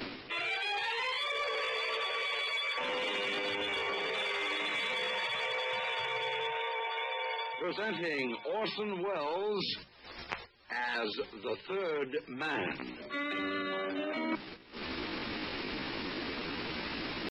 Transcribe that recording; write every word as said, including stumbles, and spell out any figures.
Presenting Orson Welles as the Third Man.